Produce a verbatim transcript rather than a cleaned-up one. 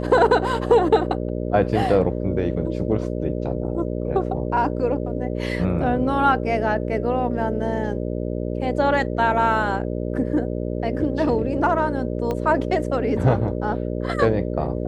아 진짜로 근데 이건 죽을 수도 있잖아. 그래서 아 그러네. 음, 널널하게 갈게. 그러면은 계절에 따라 그 아니 근데 그치. 우리나라는 또 사계절이잖아. 그러니까